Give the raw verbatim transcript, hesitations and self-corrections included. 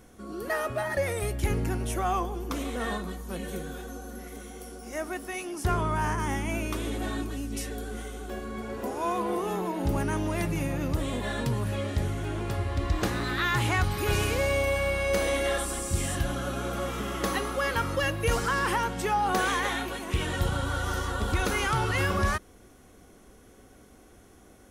Nobody can control me, Lord, but you. Everything's alright. Oh, when I'm with you, I have peace. And when I'm with you, I have joy.